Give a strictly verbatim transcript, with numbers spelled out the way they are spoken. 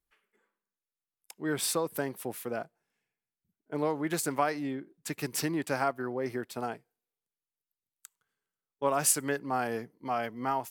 We are so thankful for that. And Lord, we just invite you to continue to have your way here tonight. Lord, I submit my, my mouth